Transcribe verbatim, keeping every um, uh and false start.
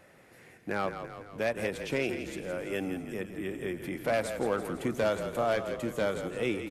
Now, that has changed. Uh, in, it, if you fast forward from two thousand five to two thousand eight,